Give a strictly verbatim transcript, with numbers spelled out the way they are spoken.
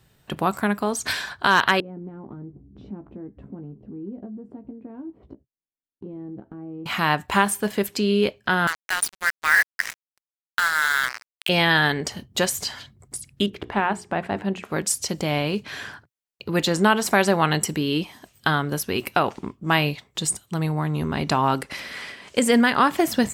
Dubois Chronicles. Uh, I am now on chapter twenty-three of the second draft, and I have passed the fifty um, thousand word mark, um, and just eked past by five hundred words today, which is not as far as I wanted to be um, this week. Oh, my, just let me warn you, my dog is in my office with